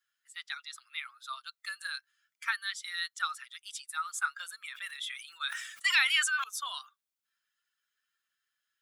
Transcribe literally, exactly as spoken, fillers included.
在讲解什么内容的时候，就跟着看那些教材，就一起这样上课，是免费的学英文。这个 idea 是不是不错？